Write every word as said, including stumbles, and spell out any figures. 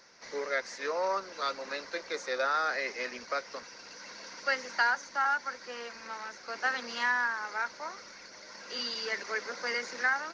¿Tu reacción al momento en que se da eh, el impacto? Pues estaba asustada porque mi mascota venía abajo y el golpe fue de ese lado.